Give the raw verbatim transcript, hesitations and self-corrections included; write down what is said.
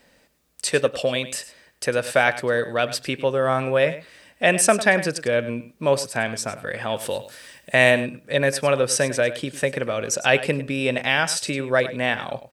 to the point, to the fact where it rubs people the wrong way. And sometimes it's good, and most of the time it's not very helpful. And and it's one of those things I keep thinking about is I can be an ass to you right now,